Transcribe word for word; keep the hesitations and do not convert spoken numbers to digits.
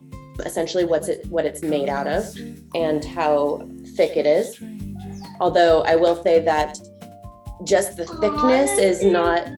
essentially what's it, what it's made out of and how thick it is. Although I will say that just the thickness is not